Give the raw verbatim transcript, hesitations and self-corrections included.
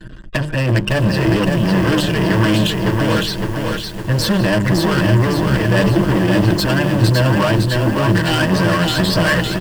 F A Mackenzie of the university arranged the course, and soon afterward wrote that he believed the time is now right to organize our society.